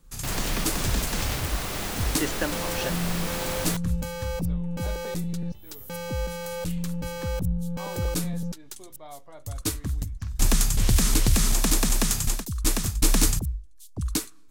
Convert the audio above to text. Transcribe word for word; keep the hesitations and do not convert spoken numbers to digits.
System option. So I tell you this story. I only lasted in football probably about three weeks.